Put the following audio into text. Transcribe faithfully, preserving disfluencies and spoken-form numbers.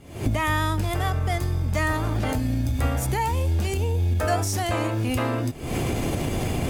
Down and up and down and stay the same.